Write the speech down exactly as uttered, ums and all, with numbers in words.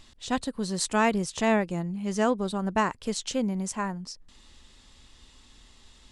Shattuck was astride his chair again, his elbows on the back, his chin in his hands.